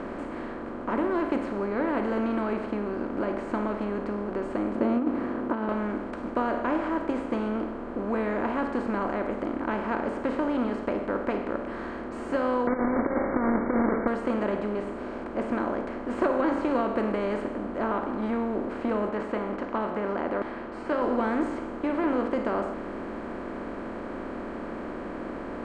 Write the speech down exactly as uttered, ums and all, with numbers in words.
I don't know if it's weird. Let me know if you, like some of you do the same thing. Um, but I have this thing where I have to smell everything. I have, especially newspaper, paper. So the first thing that I do is smell it. So once you open this, uh, you feel the scent of the leather. So once you remove the dust,